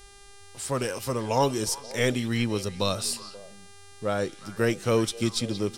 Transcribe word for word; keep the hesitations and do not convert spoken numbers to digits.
for the for the longest, Andy Reid was a bust, right? The great coach gets you to the